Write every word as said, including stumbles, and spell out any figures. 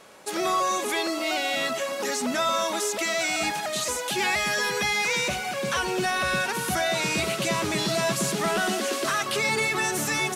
Moving in, there's no escape. She's killing me, I'm not afraid. Got me love sprung, I can't even think